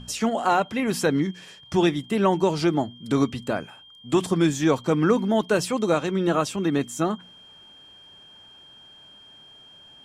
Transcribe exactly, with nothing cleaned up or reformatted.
a appelé le SAMU pour éviter l'engorgement de l'hôpital. D'autres mesures comme l'augmentation de la rémunération des médecins